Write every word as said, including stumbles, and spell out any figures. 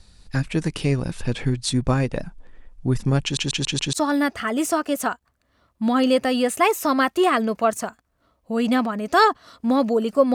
After the caliph had heard Zubaydah, with much चल्न थालिसकेछ। मैले त यसलाई समातिहाल्नुपर्छ, होइन भने त म भोलिको